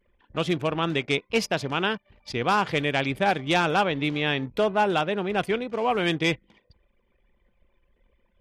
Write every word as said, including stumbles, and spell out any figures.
Nos informan de que esta semana se va a generalizar ya la vendimia en toda la denominación y probablemente